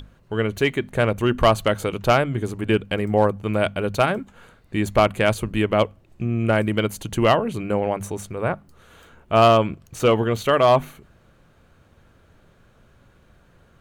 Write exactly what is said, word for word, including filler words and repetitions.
We're going to take it kind of three prospects at a time, because if we did any more than that at a time, these podcasts would be about ninety minutes to two hours, and no one wants to listen to that. Um, so we're going to start off.